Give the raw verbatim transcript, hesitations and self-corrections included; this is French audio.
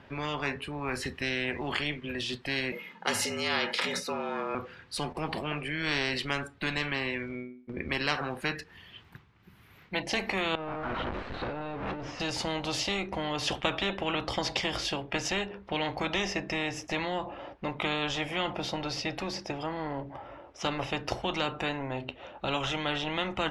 mort et tout, c'était horrible. J'étais assigné à écrire son, euh, son compte rendu et je maintenais mes, mes larmes en fait. Mais tu sais que euh, c'est son dossier qu'on, sur papier pour le transcrire sur P C, pour l'encoder, c'était, c'était moi. Donc euh, j'ai vu un peu son dossier et tout, c'était vraiment... Ça m'a fait trop de la peine, mec. Alors j'imagine même pas